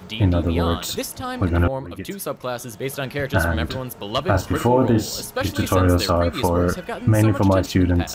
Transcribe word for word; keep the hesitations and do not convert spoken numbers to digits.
D and D Beyond, words, this time in the form of two subclasses based on characters and from everyone's beloved as before, this, these tutorials are for mainly for my students